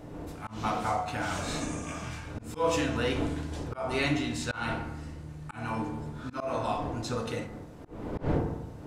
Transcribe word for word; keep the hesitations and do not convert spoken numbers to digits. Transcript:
I'm mad about cars. Unfortunately, about the engine side, I know not a lot until I came.